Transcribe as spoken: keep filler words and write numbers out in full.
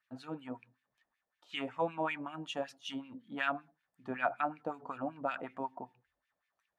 Amazonio, kie homoj manĝas ĝin jam de la antaŭkolomba epoko.